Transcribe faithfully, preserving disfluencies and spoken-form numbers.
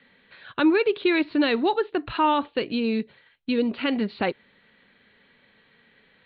I'm really curious to know, what was the path that you you intended to take?